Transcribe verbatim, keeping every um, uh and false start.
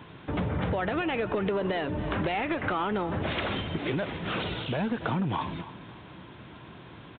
புடவை நகை கொண்டு வந்த பேக காணோம். என்ன பேக காணுமா?